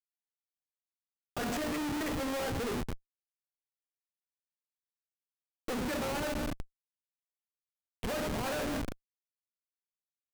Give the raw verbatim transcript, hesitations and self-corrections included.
अच्छे दिन की शुरुआत हुई। उसके बाद स्वच्छ भारत